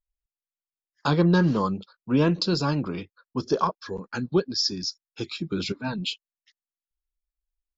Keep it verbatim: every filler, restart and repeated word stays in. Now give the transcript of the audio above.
Agamemnon re-enters angry with the uproar and witnesses Hecuba's revenge.